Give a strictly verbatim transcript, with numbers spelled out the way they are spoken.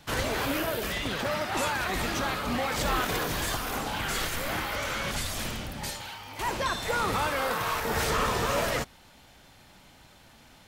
Kill the crowd, he's attracting more zombies. Heads up, go! Hunter!